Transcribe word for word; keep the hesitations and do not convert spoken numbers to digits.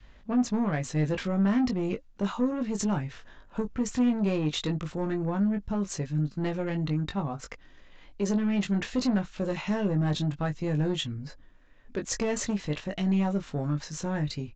Once more I say that for a man to be, the whole of his life, hopelessly engaged in performing one repulsive and never-ending task, is an arrangement fit enough for the hell imagined by theologians, but scarcely fit for any other form of society.